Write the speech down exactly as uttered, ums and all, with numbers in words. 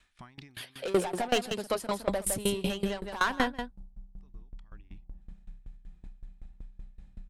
Exatamente, as pessoas não souberem se reinventar, né?